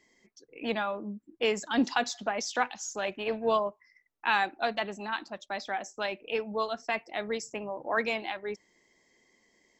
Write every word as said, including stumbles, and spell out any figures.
you know, is untouched by stress. Like it will, um, or that is not touched by stress. Like it will affect every single organ, every